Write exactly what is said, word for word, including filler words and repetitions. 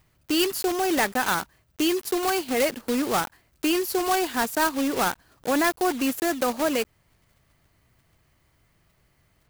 ᱛᱤᱱ ᱥᱚᱢᱚᱭ ᱞᱟᱜᱟᱜᱼᱟ, ᱛᱤᱱ ᱥᱚᱢᱚᱭ ᱦᱮᱲᱦᱮᱫ ᱦᱩᱭᱩᱜᱼᱟ, ᱛᱤᱱ ᱥᱚᱢᱚᱭ ᱦᱟᱥᱟ ᱦᱩᱭᱩᱜᱼᱟ, ᱚᱱᱟ ᱠᱚ ᱫᱤᱥᱟᱹ ᱫᱚᱦᱚ ᱞᱮᱠᱷᱟᱱ